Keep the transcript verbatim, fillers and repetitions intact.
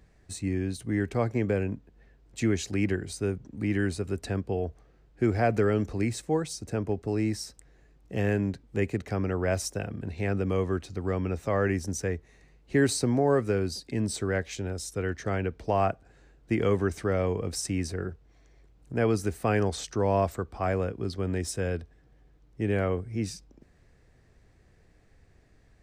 used, we are talking about an Jewish leaders, the leaders of the temple, who had their own police force, the temple police, and they could come and arrest them and hand them over to the Roman authorities and say, here's some more of those insurrectionists that are trying to plot the overthrow of Caesar. And that was the final straw for Pilate, was when they said, you know, he's